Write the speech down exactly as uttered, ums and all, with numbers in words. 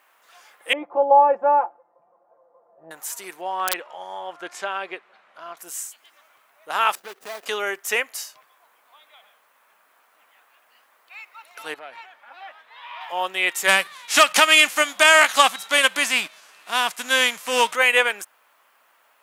Equaliser. And steered wide of the target after the half spectacular attempt. Clevo on the attack. Shot coming in from Barraclough. It's been a busy afternoon for Grant Evans.